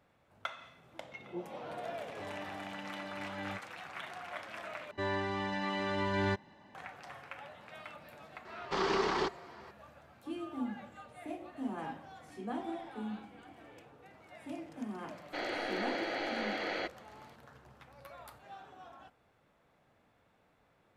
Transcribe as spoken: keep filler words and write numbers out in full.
きゅうばんセンター島田君、センター島田君。